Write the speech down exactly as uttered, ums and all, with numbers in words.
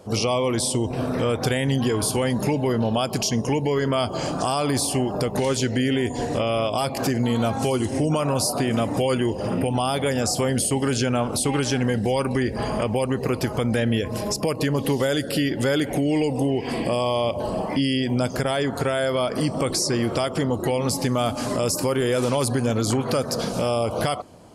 Održavali su treninge u svojim klubovima, matičnim klubovima, ali su također bili aktivni na polju humanosti, na polju pomaganja svojim sugrađanima i borbi, borbi protiv pandemije. Sport ima tu veliki, veliku ulogu i na kraju krajeva ipak se i u takvim okolnostima stvorio jedan ozbiljan rezultat kako